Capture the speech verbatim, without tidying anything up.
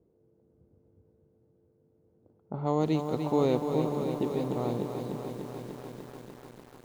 Говори, какое фото тебе нравится.